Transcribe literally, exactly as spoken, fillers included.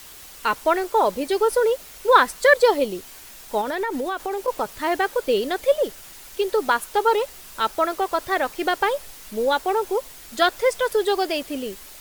ଆପଣଙ୍କ ଅଭିଯୋଗ ଶୁଣି ମୁଁ ଆଶ୍ଚର୍ଯ୍ୟ ହେଲି, କ'ଣ ନା ମୁଁ ଆପଣଙ୍କୁ କଥା ହେବାକୁ ଦେଇନଥିଲି, କିନ୍ତୁ ବାସ୍ତବରେ ଆପଣଙ୍କ କଥା ରଖିବା ପାଇଁ ମୁଁ ଆପଣଙ୍କୁ ଯଥେଷ୍ଟ ସୁଯୋଗ ଦେଇଥିଲି।